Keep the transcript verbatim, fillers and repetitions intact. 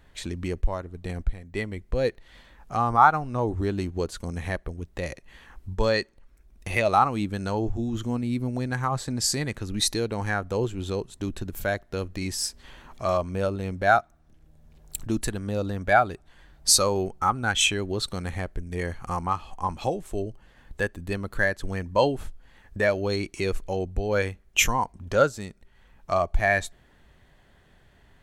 actually be a part of a damn pandemic. But um, I don't know really what's going to happen with that. But hell, I don't even know who's going to even win the House and the Senate, because we still don't have those results due to the fact of these uh, mail-in ballot, due to the mail-in ballot. So I'm not sure what's going to happen there. Um, I, I'm hopeful that the Democrats win both. That way, if old boy Trump doesn't uh, pass